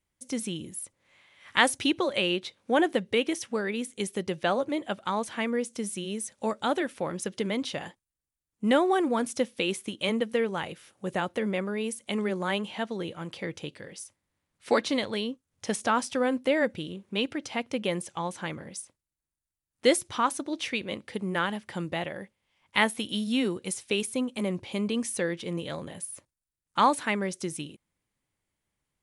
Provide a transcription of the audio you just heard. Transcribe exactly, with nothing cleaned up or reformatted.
disease. As people age, one of the biggest worries is the development of Alzheimer's disease or other forms of dementia. No one wants to face the end of their life without their memories and relying heavily on caretakers. Fortunately, testosterone therapy may protect against Alzheimer's. This possible treatment could not have come better, as the E U is facing an impending surge in the illness. Alzheimer's disease.